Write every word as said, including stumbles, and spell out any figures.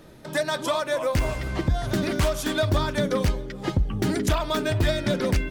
Then I draw the door. Because she love the door. Come on the day.